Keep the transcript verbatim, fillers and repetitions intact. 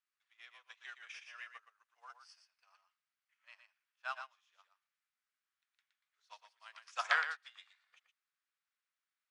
to be able to hear missionary reports and, uh, man, challenges you. It was almost my desire to be